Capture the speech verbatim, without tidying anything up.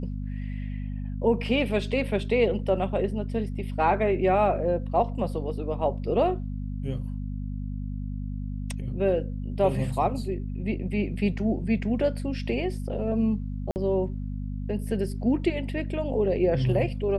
Okay, verstehe, verstehe. Und danach ist natürlich die Frage, ja, äh, braucht man sowas überhaupt, oder? Ja, ja. Äh, Darf ich fragen, Voraussetzung. wie, wie, wie, wie du, wie du dazu stehst? Ähm, also, findest du das gut, die Entwicklung, oder eher Mhm. schlecht? Oder